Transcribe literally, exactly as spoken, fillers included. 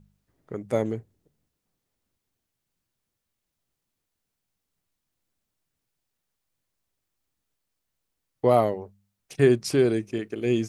Contame. Wow. Qué chévere, ¿qué, qué le